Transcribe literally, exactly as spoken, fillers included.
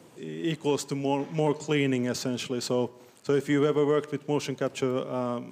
equals to more, more cleaning, essentially. So, so if you've ever worked with motion capture, um,